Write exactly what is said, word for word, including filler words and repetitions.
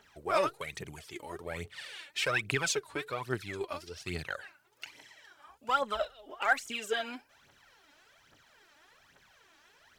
well acquainted with the Ordway. Shelley, give us a quick overview of the theater. Well, the our season